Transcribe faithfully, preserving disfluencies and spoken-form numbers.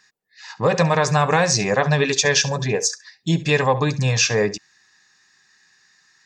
В этом разнообразии равно величайший мудрец и первобытнейшее